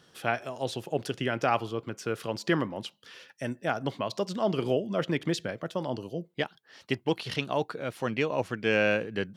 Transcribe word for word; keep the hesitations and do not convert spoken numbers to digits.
alsof Omtzigt hier aan tafel zat met uh, Frans Timmermans. En ja, nogmaals, dat is een andere rol. Daar is niks mis mee, maar het is wel een andere rol. Ja, dit blokje ging ook uh, voor een deel over de, de